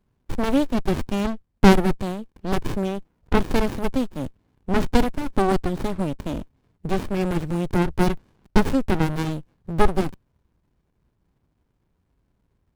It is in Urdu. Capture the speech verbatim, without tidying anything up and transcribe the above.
سوی کی تشکیل پاروتی، لکشمی اور سرسوتی کی مشترکہ قوتوں سے ہوئی تھی، جس میں مجموعی طور پر اسی توانائی درگا